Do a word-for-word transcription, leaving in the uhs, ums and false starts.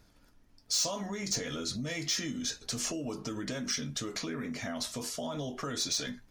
Some retailers may choose to forward the redemption to a clearinghouse for final processing.